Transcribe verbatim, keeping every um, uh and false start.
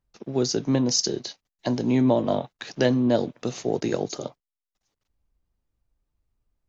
was administered, and the new monarch then knelt before the altar.